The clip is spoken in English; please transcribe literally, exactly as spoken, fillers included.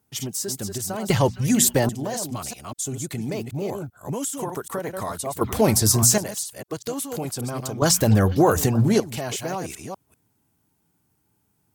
system designed to help you spend less money so you can make more. Most corporate credit cards offer points as incentives, but those points amount to less than their worth in real cash value.